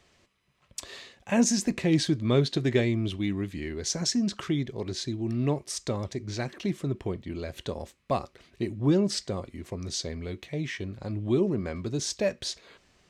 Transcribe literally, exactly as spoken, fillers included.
As is the case with most of the games we review, Assassin's Creed Odyssey will not start exactly from the point you left off, but it will start you from the same location and will remember the steps